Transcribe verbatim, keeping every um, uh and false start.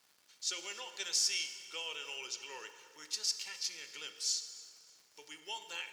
So we're not going to see God in all his glory. We're just catching a glimpse. But we want that